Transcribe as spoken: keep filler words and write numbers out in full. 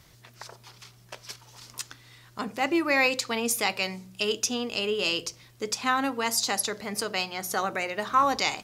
On February twenty-second, eighteen eighty-eight, the town of West Chester, Pennsylvania celebrated a holiday.